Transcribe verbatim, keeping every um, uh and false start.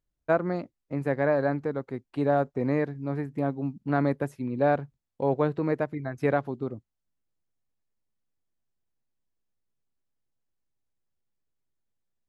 Darme en sacar adelante lo que quiera tener. No sé si tiene alguna meta similar o cuál es tu meta financiera a futuro.